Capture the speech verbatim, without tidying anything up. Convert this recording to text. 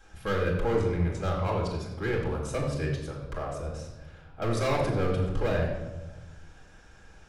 For that poisoning is not always disagreeable at some stages of the process, I resolved to go to the play.